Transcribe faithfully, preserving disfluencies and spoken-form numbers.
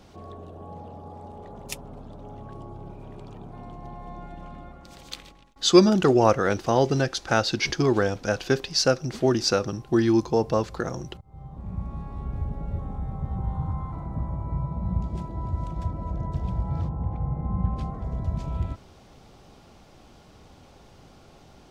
Swim underwater and follow the next passage to a ramp at fifty-seven forty-seven, where you will go above ground.